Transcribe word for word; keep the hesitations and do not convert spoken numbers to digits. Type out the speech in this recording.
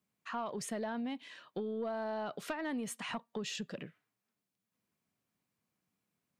وسلامة وفعلا يستحقوا الشكر.